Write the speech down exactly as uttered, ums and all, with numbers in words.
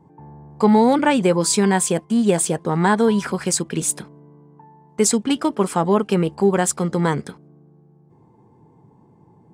como honra y devoción hacia ti y hacia tu amado Hijo Jesucristo. Te suplico por favor que me cubras con tu manto.